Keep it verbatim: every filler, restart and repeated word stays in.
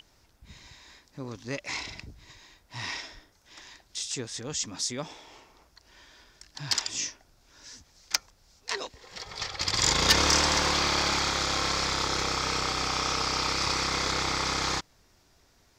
ということで、土寄せをしますよ。